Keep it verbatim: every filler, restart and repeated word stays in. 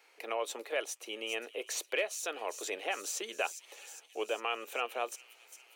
kanal som kvällstidningen Expressen har på sin hemsida och där man framförallt